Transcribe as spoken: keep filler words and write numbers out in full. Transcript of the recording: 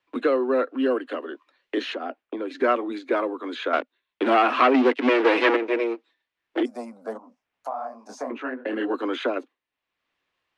we got we already covered it. His shot. You know, he's got to he's got to work on his shot. You know, I highly recommend that him and Denny they they, they find the same trainer and they work on the shots.